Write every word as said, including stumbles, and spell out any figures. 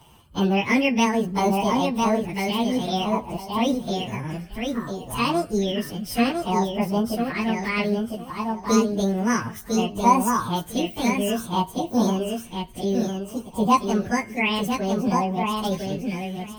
and their underbellies boasted a coat of shaggy hair up to three feet, three feet, tiny ears and short tails prevented vital body feet being lost. Their tusks had two fingers at the ends to help them pluck grass with and other vegetations.